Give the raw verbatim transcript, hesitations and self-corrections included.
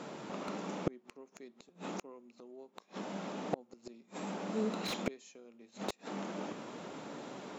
We profit from the work of the specialist.